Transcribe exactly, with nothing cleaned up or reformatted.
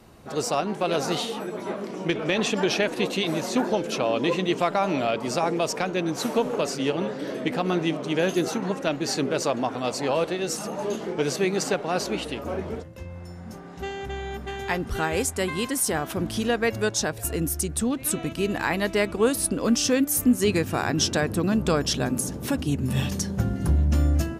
Interessant, weil er sich mit Menschen beschäftigt, die in die Zukunft schauen, nicht in die Vergangenheit. Die sagen, was kann denn in Zukunft passieren? Wie kann man die, die Welt in Zukunft ein bisschen besser machen, als sie heute ist? Und deswegen ist der Preis wichtig. Ein Preis, der jedes Jahr vom Kieler Weltwirtschaftsinstitut zu Beginn einer der größten und schönsten Segelveranstaltungen Deutschlands vergeben wird.